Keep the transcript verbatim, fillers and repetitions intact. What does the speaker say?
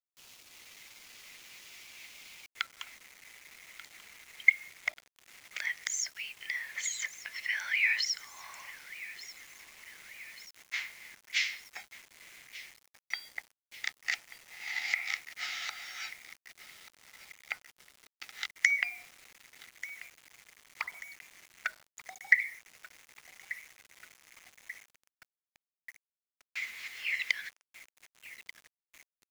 Let sweetness fill your soul.